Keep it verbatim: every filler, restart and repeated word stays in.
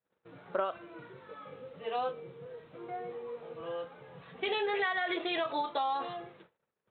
Pro. Sirot. Sino nang lalali si Rakuto?